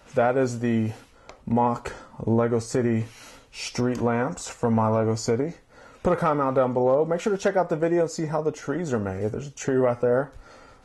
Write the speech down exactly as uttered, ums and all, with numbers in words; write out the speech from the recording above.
That is the mock Lego City street lamps from My Lego City. Put a comment down below. Make sure to check out the video and see how the trees are made. There's a tree right there.